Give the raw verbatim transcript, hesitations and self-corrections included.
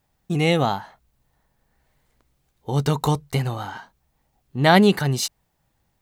いねえわ。男ってのは何かにし